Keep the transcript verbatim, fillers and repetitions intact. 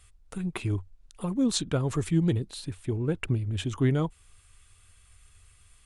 Thank you. I will sit down for a few minutes, if you'll let me, Missus Greenough.